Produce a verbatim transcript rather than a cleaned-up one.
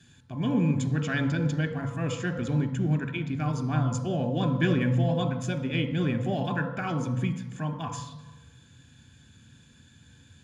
The moon to which I intend to make my first trip is only two hundred eighty thousand miles or one billion four hundred seventy-eight million four hundred thousand feet from us.